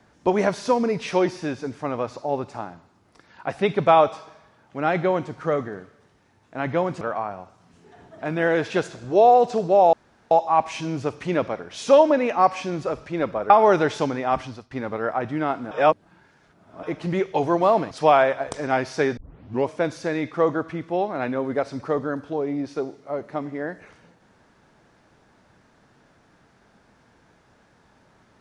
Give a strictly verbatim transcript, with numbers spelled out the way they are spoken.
But we have so many choices in front of us all the time. I think about when I go into Kroger and I go into their aisle and there is just wall-to-wall options of peanut butter. So many options of peanut butter. How are there so many options of peanut butter? I do not know. It can be overwhelming. That's why, I, and I say no offense to any Kroger people, and I know we got some Kroger employees that uh, come here.